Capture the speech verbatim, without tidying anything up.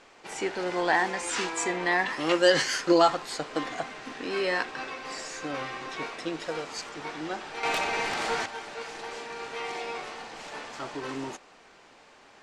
See the little Anna seats in there. Oh, there's lots of them. Yeah. So, you think that's good enough?